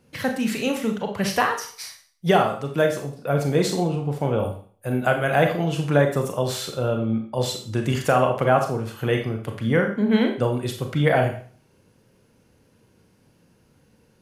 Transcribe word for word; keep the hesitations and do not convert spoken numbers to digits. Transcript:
negatieve invloed op prestaties? Ja, dat blijkt uit de meeste onderzoeken van wel. En uit mijn eigen onderzoek blijkt dat als, um, als de digitale apparaten worden vergeleken met papier, mm-hmm. dan is papier eigenlijk